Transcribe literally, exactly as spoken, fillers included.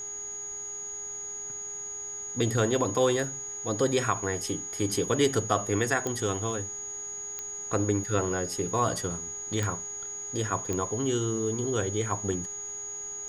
Bình thường như bọn tôi nhá, bọn tôi đi học này chỉ thì chỉ có đi thực tập thì mới ra công trường thôi, còn bình thường là chỉ có ở trường đi học. Đi học thì nó cũng như những người đi học bình thường.